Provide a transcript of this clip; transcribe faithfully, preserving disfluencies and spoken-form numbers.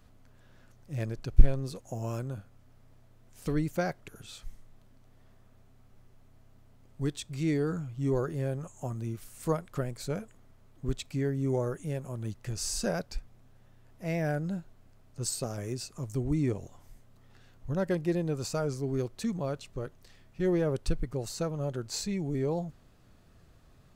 And it depends on three factors: which gear you are in on the front crankset, which gear you are in on the cassette, and the size of the wheel. We're not going to get into the size of the wheel too much, but here we have a typical seven hundred C wheel.